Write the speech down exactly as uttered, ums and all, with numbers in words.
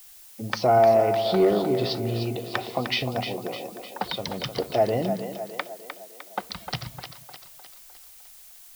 Inside here, we just need a function that will go. So I'm going to put that in.